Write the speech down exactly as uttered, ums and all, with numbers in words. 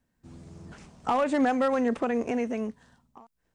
Always remember when you're putting anything